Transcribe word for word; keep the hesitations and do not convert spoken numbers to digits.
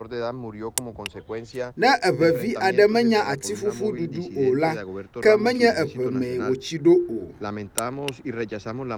na abavi adamanya atifufu dudu ola kamanya apame wochido o. Lamentamos y rechazamos la